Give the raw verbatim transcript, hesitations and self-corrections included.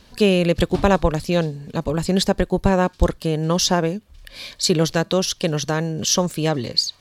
que le preocupa a la población. La población está preocupada porque no sabe si los datos que nos dan son fiables.